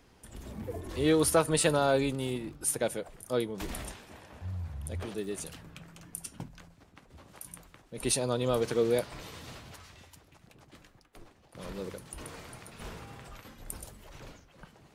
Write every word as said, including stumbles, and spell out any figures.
I ustawmy się na linii strefy. Oli mówi. Jak już dojdziecie. Jakieś anonima wytroluje. O, dobra.